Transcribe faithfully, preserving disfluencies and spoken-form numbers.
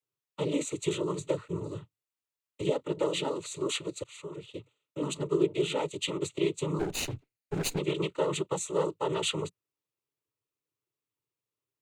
Алиса тяжело вздохнула. Я продолжала вслушиваться в шорохи. Нужно было бежать, и чем быстрее, тем лучше. Муж наверняка уже послал по нашему